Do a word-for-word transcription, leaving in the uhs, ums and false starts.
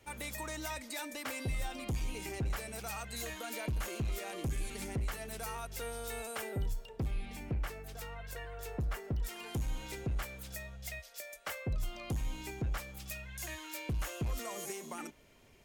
साडे कुड़े लग जांदे मेलिया नी फील है नी दिन रात उदां जट बेलिया नी फील है नी दिन रात ओ लौंदे बन